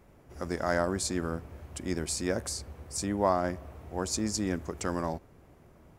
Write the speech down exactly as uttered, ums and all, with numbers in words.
of the I R receiver to either C X, C Y, or C Z input terminal